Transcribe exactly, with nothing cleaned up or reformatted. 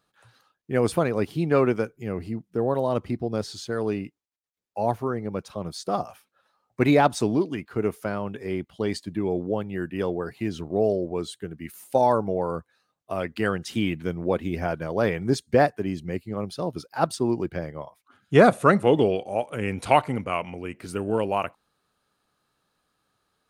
you know, it was funny. Like he noted that, you know, he, there weren't a lot of people necessarily offering him a ton of stuff, but he absolutely could have found a place to do a one-year deal where his role was going to be far more uh, guaranteed than what he had in L A. And this bet that he's making on himself is absolutely paying off. Yeah, Frank Vogel, in talking about Malik, because there were a lot of